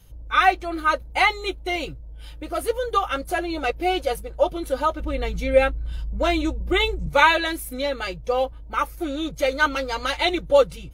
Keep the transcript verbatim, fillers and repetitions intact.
I don't have anything. Because even though I'm telling you my page has been open to help people in Nigeria, when you bring violence near my door, anybody,